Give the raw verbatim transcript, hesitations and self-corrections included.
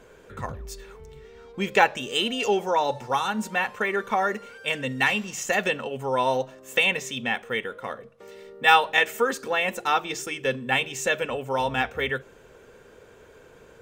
cards. We've got the eighty overall bronze Matt Prater card and the ninety-seven overall fantasy Matt Prater card. Now, at first glance, obviously the ninety-seven overall Matt Prater